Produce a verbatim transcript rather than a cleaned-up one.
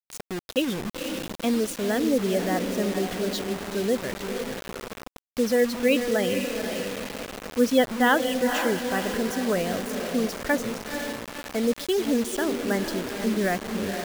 occasion, and the solemnity of that assembly to which it delivered, deserves great blame, was yet vouched for truth by the Prince of Wales, who was present, and the King himself lent it indirectly